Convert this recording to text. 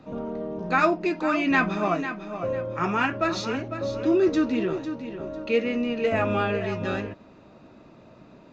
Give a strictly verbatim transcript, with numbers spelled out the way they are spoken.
কাউকে করি না ভয়, আমার পাশে তুমি যদি রও, কেড়ে নিলে আমার হৃদয়।